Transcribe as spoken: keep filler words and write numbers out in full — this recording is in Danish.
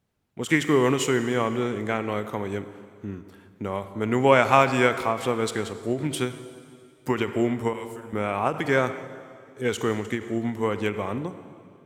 Måske skulle jeg undersøge mere om det en gang, når jeg kommer hjem. Hmm. Nå, men nu hvor jeg har de her kræfter, hvad skal jeg så bruge dem til? Burde jeg bruge dem på at fylde med eget begær? Eller skulle jeg måske bruge dem på at hjælpe andre?